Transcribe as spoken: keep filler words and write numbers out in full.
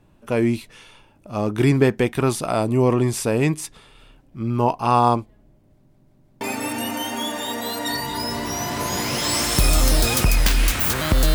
ich Green Bay Packers a New Orleans Saints. No a